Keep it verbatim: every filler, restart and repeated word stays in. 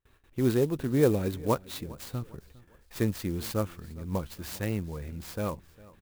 He was able to realize what she had suffered, since he was suffering in much the same way himself.